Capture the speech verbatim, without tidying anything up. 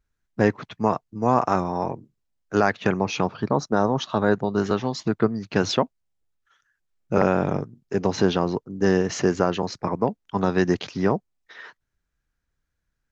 Bah écoute, moi, moi euh, là actuellement je suis en freelance, mais avant je travaillais dans des agences de communication. euh, et dans ces, agen- des- ces agences, pardon, on avait des clients.